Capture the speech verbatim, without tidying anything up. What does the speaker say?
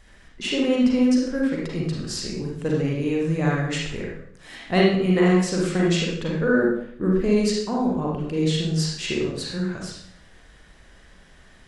She maintains a perfect intimacy with the lady of the Irish peer, and in acts of friendship to her, repays all obligations she owes her husband.